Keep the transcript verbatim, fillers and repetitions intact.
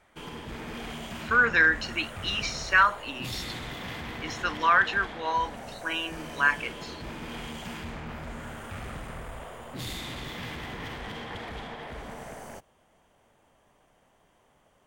Further to the east-southeast is the larger walled plain Blackett.